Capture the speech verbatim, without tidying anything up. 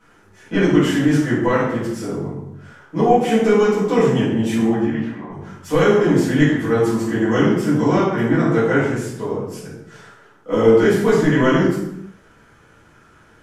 Или большевистской партии в целом. Ну, в общем-то, в этом тоже нет ничего удивительного. В свое время с Великой Французской революцией была примерно такая же ситуация. То есть после революции